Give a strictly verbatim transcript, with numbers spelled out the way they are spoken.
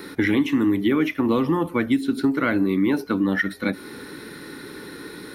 Женщинам и девочкам должно отводиться центральное место в наших стратегиях.